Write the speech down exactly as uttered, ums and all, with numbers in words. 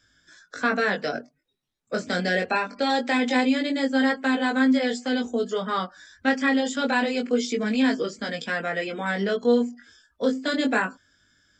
خبر داد. استاندار بغداد در جریان نظارت بر روند ارسال خودروها و تلاش‌ها برای پشتیبانی از استان کربلای معلی گفت: استان بغداد